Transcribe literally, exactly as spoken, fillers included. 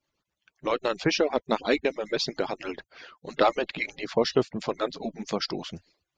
Leutnant Fischer hat nach eigenem Ermessen gehandelt und damit gegen die Vorschriften von ganz oben verstoßen.